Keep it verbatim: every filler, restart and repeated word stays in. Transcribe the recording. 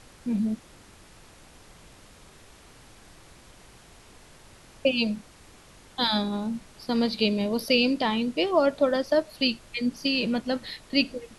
हम्म। Same. हाँ, समझ गई मैं, वो सेम टाइम पे और थोड़ा सा फ्रीक्वेंसी, मतलब फ्रीक्वेंट